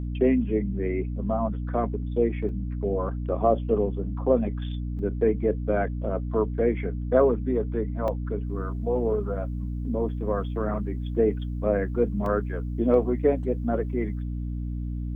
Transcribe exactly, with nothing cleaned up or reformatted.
changing the amount of compensation for the hospitals and clinics that they get back uh, per patient. That would be a big help because we're lower than most of our surrounding states by a good margin. You know, if we can't get Medicaid